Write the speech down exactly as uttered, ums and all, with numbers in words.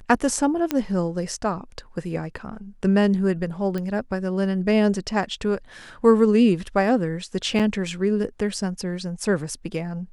At the summit of the hill they stopped with the icon. The men who had been holding it up by the linen bands attached to it were relieved by others. The chanters relit their censers and service began.